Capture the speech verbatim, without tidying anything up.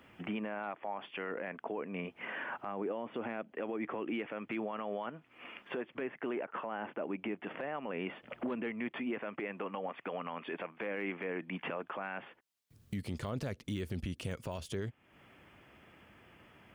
Dina, Foster, and Courtney. Uh, we also have what we call E F M P one oh one. So it's basically a class that we give to families when they're new to E F M P and don't know what's going on. So it's a very, very detailed class. You can contact E F M P Camp Foster